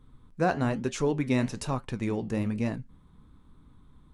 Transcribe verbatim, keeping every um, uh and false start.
That night the troll began to talk to the old dame again.